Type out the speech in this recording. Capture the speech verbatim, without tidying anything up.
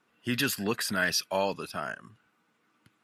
He just looks nice all the time.